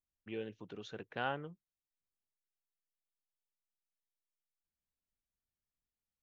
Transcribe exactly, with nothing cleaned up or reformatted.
vio en el futuro cercano.